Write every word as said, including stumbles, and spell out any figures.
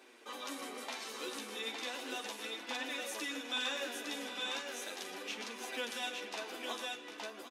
Özünü